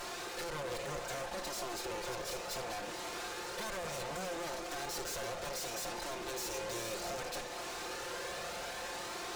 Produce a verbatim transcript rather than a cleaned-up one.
ถ้าเราเห็นด้วยเราก็จะสู่สู่ความสุขเช่นนั้นถ้าเราเห็นด้วยว่าการศึกษาเป็นสิ่งสำคัญเป็นสิ่งดีควรจะ